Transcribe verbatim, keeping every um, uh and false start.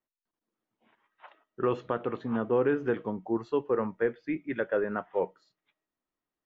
Los patrocinadores del concurso fueron Pepsi y la cadena Fox.